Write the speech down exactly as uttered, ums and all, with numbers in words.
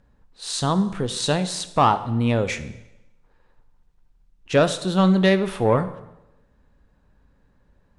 some precise spot in the ocean. Just as on the day before,